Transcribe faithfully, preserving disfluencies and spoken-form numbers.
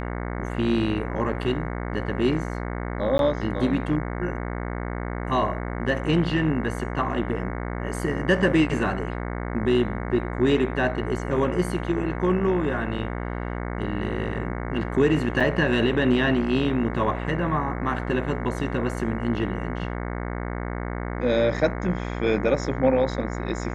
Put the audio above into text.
وفي اوراكل داتابيز، الدي بي اتنين اه ده انجن بس بتاع اي بي ام، داتابيز عليه بالكويري بتاعت الاس، هو الاس كيو ال كله يعني الكويريز بتاعتها غالبا يعني ايه متوحده مع مع اختلافات بسيطه بس من انجن لانجن. آه، خدت في درست في مره اصلا اس